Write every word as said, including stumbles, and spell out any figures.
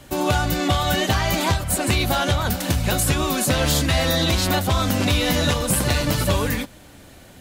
Einmal dein Herzen sie verloren, kommst du so schnell nicht mehr von mir los, denn voll